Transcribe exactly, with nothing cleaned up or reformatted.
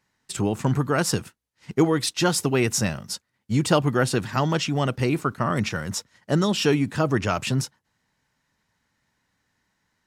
tool from Progressive. It works just the way it sounds. You tell Progressive how much you want to pay for car insurance, and they'll show you coverage options